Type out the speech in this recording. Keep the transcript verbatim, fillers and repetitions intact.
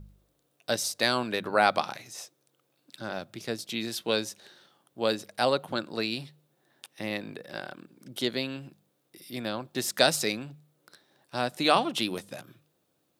astounded rabbis uh, because Jesus was was eloquently and um, giving, you know, discussing uh, theology with them.